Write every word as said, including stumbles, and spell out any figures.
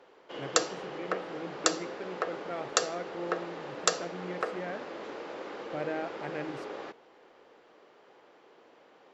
La Corte Suprema generó un proyecto en el cual trabajaba con distintas universidades para analizar